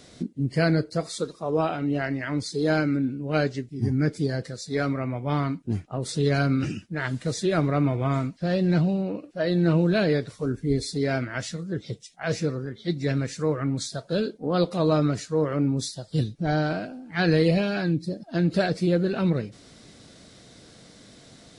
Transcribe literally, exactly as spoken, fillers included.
إن كانت تقصد قضاء يعني عن صيام واجب بذمتها كصيام رمضان أو صيام نعم كصيام رمضان فإنه فإنه لا يدخل في صيام عشر ذي الحجة. عشر ذي الحجة مشروع مستقل والقضاء مشروع مستقل، فعليها أن أن تأتي بالأمرين.